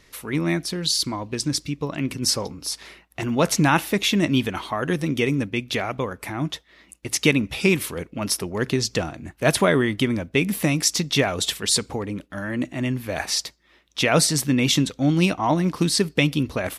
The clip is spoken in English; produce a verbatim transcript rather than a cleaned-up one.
freelancers, small business people, and consultants. And what's not fiction and even harder than getting the big job or account? It's getting paid for it once the work is done. That's why we're giving a big thanks to Joust for supporting Earn and Invest. Joust is the nation's only all-inclusive banking platform